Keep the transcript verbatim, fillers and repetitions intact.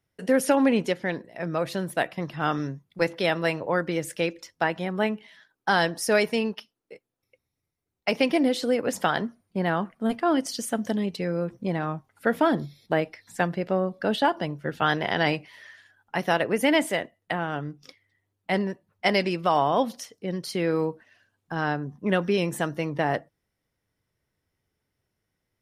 there's so many different emotions that can come with gambling or be escaped by gambling. Um, so I think, I think initially it was fun, you know, like, oh, it's just something I do, you know, for fun. Like some people go shopping for fun. And I, I thought it was innocent. Um, and, and it evolved into, um, you know, being something that